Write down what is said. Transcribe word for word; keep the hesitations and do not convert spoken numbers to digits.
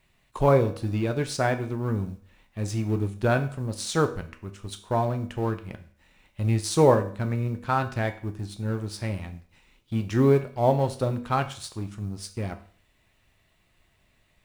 coiled to the other side of the room, as he would have done from a serpent which was crawling toward him, and his sword coming in contact with his nervous hand, he drew it almost unconsciously from the scabbard.